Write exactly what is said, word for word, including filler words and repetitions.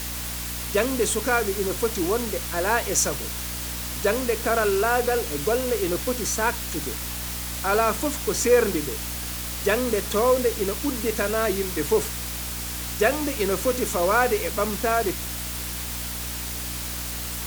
jangde sukaaɓe ina foti wonde ala e sago jangde karallagal e golle ina foti saktude ala fof ko serndiɓe jangde towde ina udditana yimɓe fof jangde ina foti fawade e ɓamtade